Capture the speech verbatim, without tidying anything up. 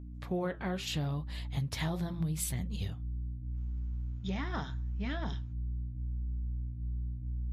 support our show and tell them we sent you. Yeah, yeah.